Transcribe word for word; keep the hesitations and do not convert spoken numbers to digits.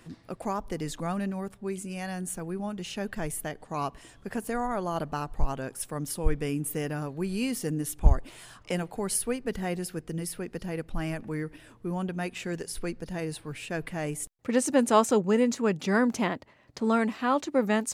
a crop that is grown in North Louisiana, and so we wanted to showcase that crop because there are a lot of byproducts from soybeans that uh, we use in this part. And of course, sweet potatoes, with the new sweet potato plant, we we wanted to make sure that sweet potatoes were showcased. Participants also went into a germ tent to learn how to prevent